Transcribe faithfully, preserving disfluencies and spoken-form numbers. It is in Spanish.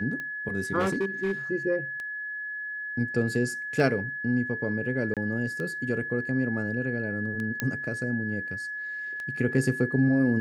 por decirlo Ah, sí, así. sí, sí, sí. Entonces, claro, mi papá me regaló uno de estos y yo recuerdo que a mi hermana le regalaron un- una casa de muñecas. Y creo que ese fue como